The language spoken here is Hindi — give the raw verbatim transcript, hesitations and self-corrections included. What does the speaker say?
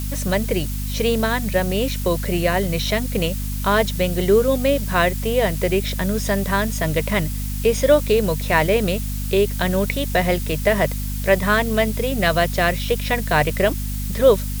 मंत्री श्रीमान रमेश पोखरियाल निशंक ने आज बेंगलुरु में भारतीय अंतरिक्ष अनुसंधान संगठन, इसरो के मुख्यालय में एक अनूठी पहल के तहत प्रधानमंत्री नवाचार शिक्षण कार्यक्रम, ध्रुव